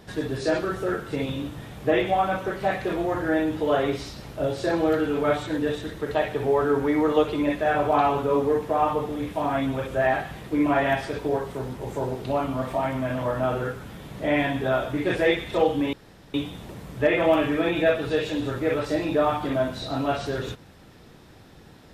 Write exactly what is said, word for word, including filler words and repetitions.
To December thirteenth, they want a protective order in place uh, similar to the Western District Protective Order. We were looking at that a while ago. We're probably fine with that. We might ask the court for, for one refinement or another. And uh, because they've told me they don't want to do any depositions or give us any documents unless there's